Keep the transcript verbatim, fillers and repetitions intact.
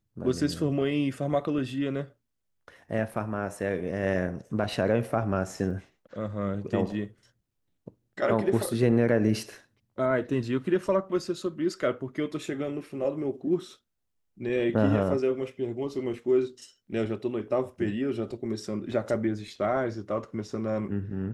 Você se Maneiro. formou em farmacologia, né? É, farmácia, é, é bacharel em farmácia, né? Aham, É um, entendi. Cara, é eu um queria curso falar. generalista. Ah, entendi. Eu queria falar com você sobre isso, cara, porque eu tô chegando no final do meu curso, né? E queria Aham. fazer algumas perguntas, algumas coisas, né? Eu já tô no oitavo período, já tô começando, já acabei os estágios e tal, tô começando a, Uhum.